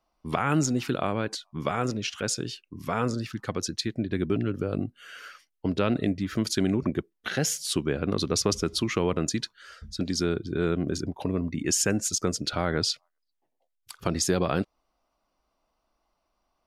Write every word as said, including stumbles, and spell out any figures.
wahnsinnig viel Arbeit, wahnsinnig stressig, wahnsinnig viel Kapazitäten, die da gebündelt werden, um dann in die fünfzehn Minuten gepresst zu werden. Also das, was der Zuschauer dann sieht, sind diese, äh, ist im Grunde genommen die Essenz des ganzen Tages. Fand ich sehr beeindruckend.